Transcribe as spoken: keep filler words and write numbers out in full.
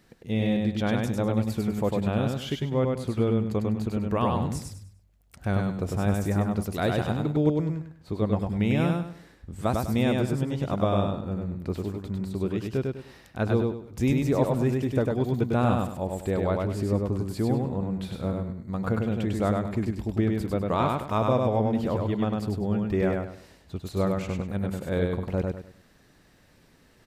Die Giants sind aber nicht zu den forty-niners schicken wollten, zu den, sondern zu den Browns. Ähm, das heißt, sie haben das gleiche angeboten, sogar noch mehr. Was mehr wissen wir nicht, aber ähm, das wurde zumindest so berichtet. Also sehen Sie offensichtlich da großen Bedarf auf der Wide Receiver Position und ähm, man könnte natürlich sagen, okay, Sie probieren es über den Draft, aber warum nicht auch jemanden zu holen, der sozusagen schon N F L komplett